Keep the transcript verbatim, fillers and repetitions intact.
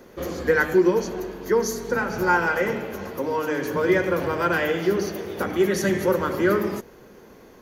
de la Q dos, yo os trasladaré, como les podría trasladar a ellos, también esa información